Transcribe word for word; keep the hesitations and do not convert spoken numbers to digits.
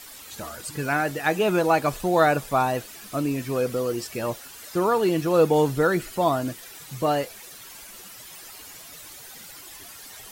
stars, because I, I give it like a four out of five on the enjoyability scale. Thoroughly enjoyable, very fun, but